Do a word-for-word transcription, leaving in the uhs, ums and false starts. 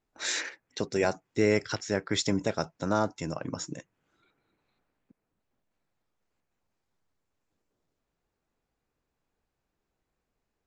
ちょっとやって活躍してみたかったなっていうのはありますね。